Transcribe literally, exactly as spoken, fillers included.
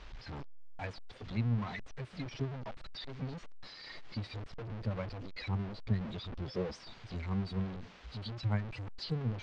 so als Problem Nummer eins, als die Störung aufgetreten ist. Die Facebook-Mitarbeiter, die kamen nicht mehr in ihre Büros. Die haben so einen digitalen Kärtchen